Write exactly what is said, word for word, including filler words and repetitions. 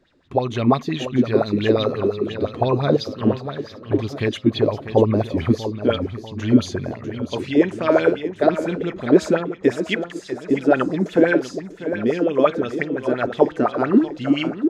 Paul Giamatti spielt ja einen Lehrer, äh, der Paul heißt, und Nicolas Cage spielt ja auch Paul Matthews. Ja. Dream Scenario. Auf jeden Fall, ganz simple Prämisse. Es gibt in seinem Umfeld mehrere Leute, das fängt mit seiner Tochter an, die